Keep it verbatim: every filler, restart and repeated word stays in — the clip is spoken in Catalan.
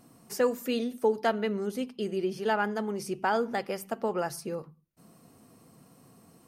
El seu fill fou també músic i dirigí la banda municipal d'aquesta població.